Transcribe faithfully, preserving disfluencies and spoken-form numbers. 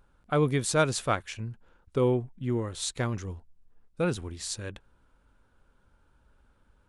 I will give satisfaction, though you are a scoundrel. That is what he said.